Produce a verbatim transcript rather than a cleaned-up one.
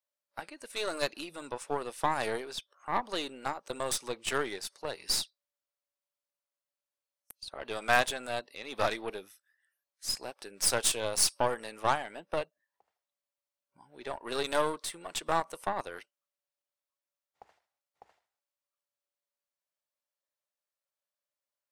I get the feeling that even before the fire, it was probably not the most luxurious place. It's hard to imagine that anybody would have slept in such a Spartan environment, but well, we don't really know too much about the father.